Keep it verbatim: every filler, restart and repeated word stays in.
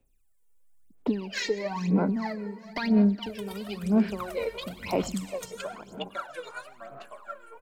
对，是这样的。那当你就是能赢的时候，也挺开心的。这个还是蛮挑战这种